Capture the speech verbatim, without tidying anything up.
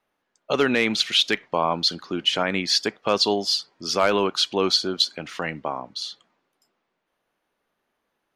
Other names for stick bombs include Chinese stick puzzles, xylo explosives, and frame bombs.